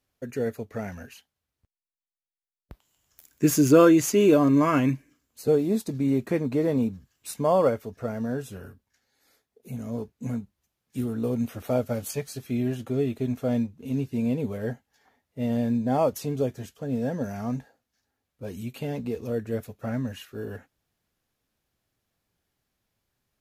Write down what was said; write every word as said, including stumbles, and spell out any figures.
are joyful primers. This is all you see online. So it used to be you couldn't get any small rifle primers, or, you know, when you were loading for five five six a few years ago, you couldn't find anything anywhere. And now it seems like there's plenty of them around, but you can't get large rifle primers for